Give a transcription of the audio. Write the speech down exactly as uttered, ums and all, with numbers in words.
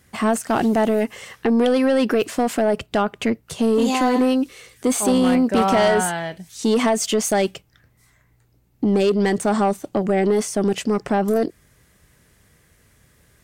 has gotten better. I'm really, really grateful for like Doctor K yeah. joining the scene oh because he has just like made mental health awareness so much more prevalent.